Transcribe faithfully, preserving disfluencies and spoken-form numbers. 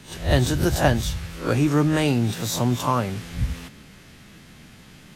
entered the tent, where he remained for some time.